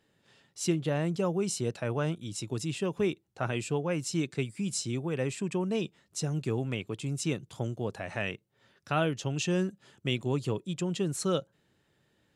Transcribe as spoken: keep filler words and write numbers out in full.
显然要威胁台湾以及国际社会。他还说，外界可以预期未来数周内将有美国军舰通过台海。卡尔重申，美国有一中政策，